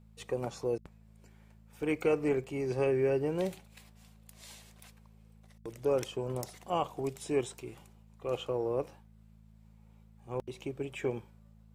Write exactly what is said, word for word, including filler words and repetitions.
Нашлась. Фрикадельки из говядины. Дальше у нас ахвыцерский кашалат. Причем